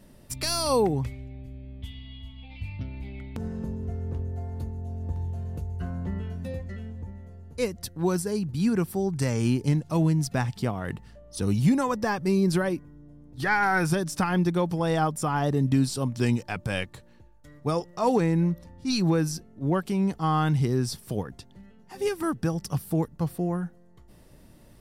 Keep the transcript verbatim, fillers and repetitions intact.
Let's go! It was a beautiful day in Owen's backyard. So you know what that means, right? Yes, it's time to go play outside and do something epic. Well, Owen, he was working on his fort. Have you ever built a fort before?